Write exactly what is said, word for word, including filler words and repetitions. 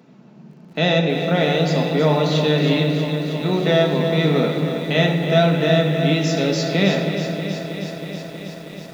Any friends of yours share it, do them a favor and tell them it's a scam.